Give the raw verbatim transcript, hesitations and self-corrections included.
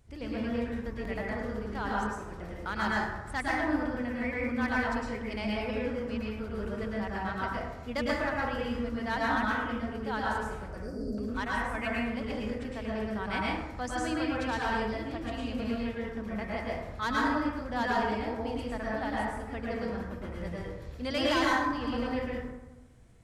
MLA கூட்டத்தில் நடத்துவது குறித்து ஆலோசிக்கப்பட்டது. ஆனால் சட்டமன்ற உறுப்பினர்கள் முன்னாள் அமைச்சர்கள் என எழுபது மேற்பட்டோர் வருவதன் காரணமாக இடப்பற்றாக்குறை என்பதால் மாநிலம் குறித்து ஆலோசிக்கப்பட்டது. அரசு வழங்கியுள்ள எதிர்க்கட்சித் தலைவருக்கான பசுமை வழிச்சாலையில் கட்சி எம்எல்ஏக்கள் கூட்டம் நடத்த அனுமதிக்கூடாது என ஓபிஎஸ் தரப்பில் அரசு கடிதம் அனுப்பப்பட்டிருந்தது. இந்நிலையில் எம்எல்ஏக்கள்